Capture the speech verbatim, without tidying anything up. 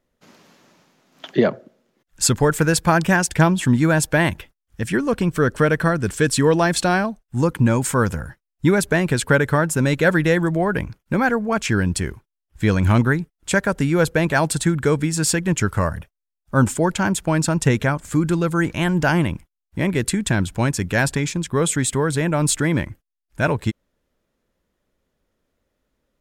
Yep. Support for this podcast comes from U S. Bank. If you're looking for a credit card that fits your lifestyle, look no further. U S. Bank has credit cards that make every day rewarding, no matter what you're into. Feeling hungry? Check out the U S. Bank Altitude Go Visa Signature Card. Earn four times points on takeout, food delivery, and dining. And get two times points at gas stations, grocery stores, and on streaming. That'll keep...